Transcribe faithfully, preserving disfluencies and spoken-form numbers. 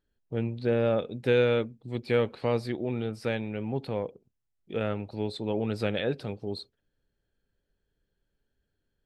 Wenn der, der wird ja quasi ohne seine Mutter ähm, groß oder ohne seine Eltern groß.